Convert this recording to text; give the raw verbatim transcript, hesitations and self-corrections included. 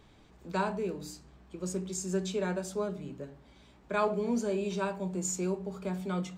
da Deus, que você precisa tirar da sua vida. Para alguns aí já aconteceu, porque afinal de